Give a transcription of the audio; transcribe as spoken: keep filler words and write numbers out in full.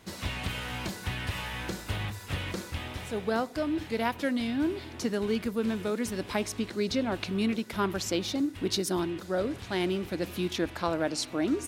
So welcome, good afternoon to the League of Women Voters of the Pikes Peak region, our community conversation, which is on growth, planning for the future of Colorado Springs.